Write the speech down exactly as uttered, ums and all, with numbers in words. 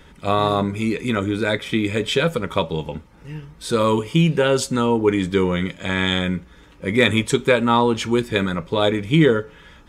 Um, he, you know, he was actually head chef in a couple of them. Yeah. So he does know what he's doing, and again, he took that knowledge with him and applied it here.